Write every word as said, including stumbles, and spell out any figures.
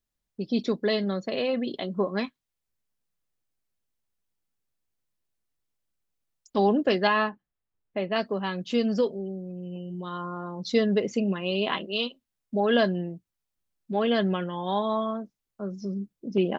thì khi chụp lên nó sẽ bị ảnh hưởng ấy. Tốn phải ra phải ra cửa hàng chuyên dụng mà chuyên vệ sinh máy ảnh ấy, mỗi lần mỗi lần mà nó ờ, gì nhỉ?